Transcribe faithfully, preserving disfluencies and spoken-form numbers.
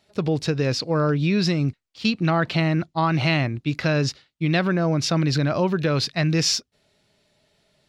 to this or are using, keep Narcan on hand, because you never know when somebody's going to overdose. And this